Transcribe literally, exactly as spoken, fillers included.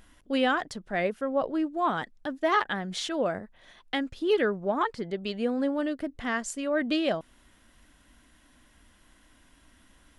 We ought to pray for what we want, of that I'm sure, and Peter wanted to be the only one who could pass the ordeal.